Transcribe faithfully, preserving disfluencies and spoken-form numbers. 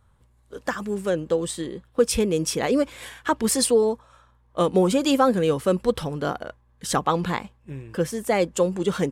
大部分都是会牵连起来，因为它不是说呃某些地方可能有分不同的小帮派，嗯，可是在中部就很